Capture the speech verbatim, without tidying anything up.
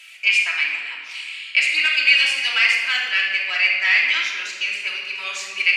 esta mañana. Espino Pinedo ha sido maestra durante cuarenta años, los quince últimos directores